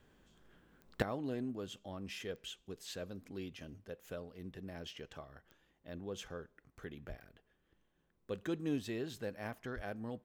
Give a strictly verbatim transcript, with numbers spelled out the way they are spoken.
Dao Lin was on ships with seventh Legion that fell into Nazjatar and was hurt pretty bad. But good news is that after Admiral